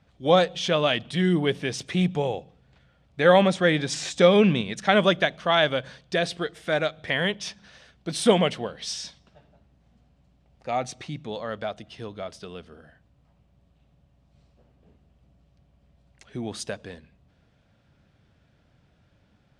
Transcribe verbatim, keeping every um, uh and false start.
What shall I do with this people? They're almost ready to stone me. It's kind of like that cry of a desperate, fed-up parent, but so much worse. God's people are about to kill God's deliverer. Who will step in?